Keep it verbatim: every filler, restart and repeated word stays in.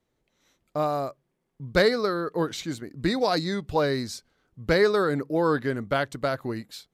Uh, Baylor, or excuse me, B Y U plays Baylor and Oregon in back-to-back weeks.